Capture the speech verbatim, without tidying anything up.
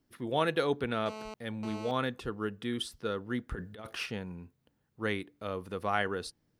if we wanted to open up and we wanted to reduce the reproduction rate of the virus,